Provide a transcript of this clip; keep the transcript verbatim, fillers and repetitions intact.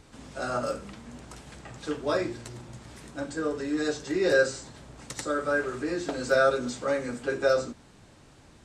uh, to wait until the U S G S survey revision is out in the spring of two thousand